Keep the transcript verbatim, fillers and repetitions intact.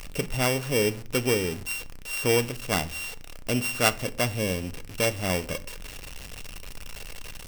Capel heard the words, saw the flash, and struck at the hand that held it.